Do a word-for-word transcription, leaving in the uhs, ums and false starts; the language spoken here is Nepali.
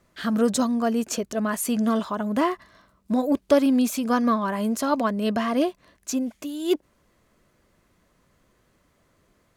हाम्रो जङ्गली क्षेत्रमा सिग्नल हराउँदा म उत्तरी मिसिगनमा हराइन्छ भन्नेबारे चिन्तित